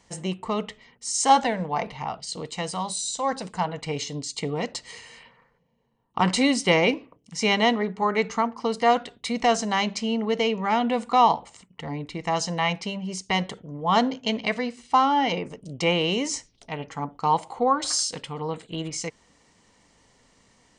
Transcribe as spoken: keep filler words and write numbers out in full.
the, quote, Southern White House, which has all sorts of connotations to it. On Tuesday, C N N reported Trump closed out two thousand nineteen with a round of golf. During two thousand nineteen, he spent one in every five days at a Trump golf course, a total of eighty-six.